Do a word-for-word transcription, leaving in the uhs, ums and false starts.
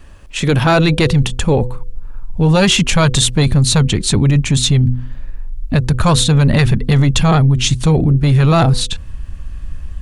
She could hardly get him to talk, although she tried to speak on subjects that would interest him at the cost of an effort every time which she thought would be her last.